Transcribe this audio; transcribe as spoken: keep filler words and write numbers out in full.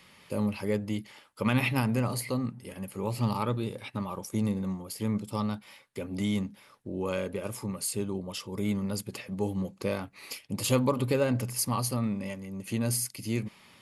تمام والحاجات دي. وكمان احنا عندنا اصلا يعني في الوطن العربي احنا معروفين ان الممثلين بتوعنا جامدين وبيعرفوا يمثلوا ومشهورين والناس بتحبهم وبتاع. انت شايف برضو كده؟ انت تسمع اصلا يعني ان في ناس كتير